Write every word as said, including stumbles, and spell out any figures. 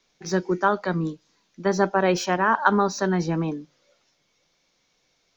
executar el camí, desapareixerà amb el sanejament.